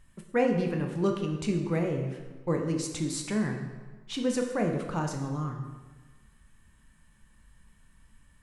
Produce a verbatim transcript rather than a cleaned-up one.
Afraid even of looking too grave, or at least too stern, she was afraid of causing alarm.